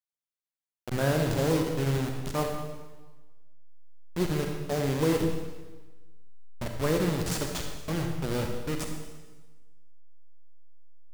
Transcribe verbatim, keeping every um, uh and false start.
The man has always been tough, even if only waiting. But waiting is such fun for the